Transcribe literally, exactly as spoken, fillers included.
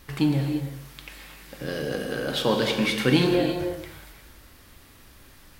Tinha uh, a soda de farinha,